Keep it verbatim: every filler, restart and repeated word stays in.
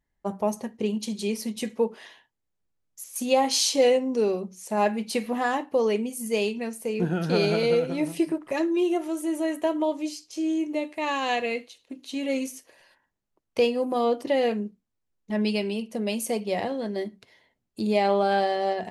Ela posta print disso, tipo, se achando, sabe? Tipo, ah, polemizei, não sei o quê. E eu fico, amiga, você só está mal vestida, cara. Tipo, tira isso. Tem uma outra amiga minha que também segue ela, né? E ela,